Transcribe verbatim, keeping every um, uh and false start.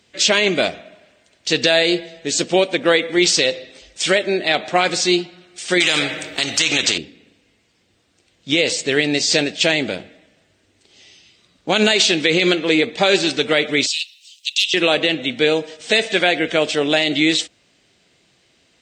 Chamber today who support the Great Reset threaten our privacy, freedom and dignity. Yes, they're in this Senate chamber. One Nation vehemently opposes the Great Reset, the Digital Identity Bill, theft of agricultural land use,